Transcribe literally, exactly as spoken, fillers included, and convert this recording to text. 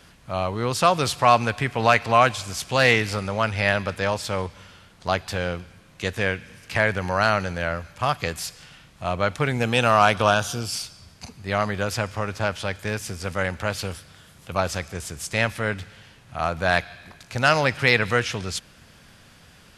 Uh, we will solve this problem that people like large displays on the one hand, but they also like to get their, carry them around in their pockets uh, by putting them in our eyeglasses. The Army does have prototypes like this. It's a very impressive device like this at Stanford uh, that can not only create a virtual display,